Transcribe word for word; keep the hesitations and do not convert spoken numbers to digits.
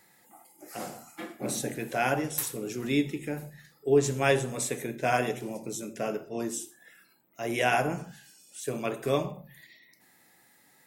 as secretárias, assessora jurídica. Hoje mais uma secretária que vão apresentar depois, a Yara, o seu Marcão.